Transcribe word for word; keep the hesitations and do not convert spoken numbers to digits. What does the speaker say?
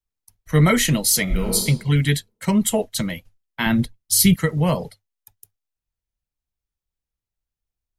Promotional singles included Come Talk to Me and Secret World.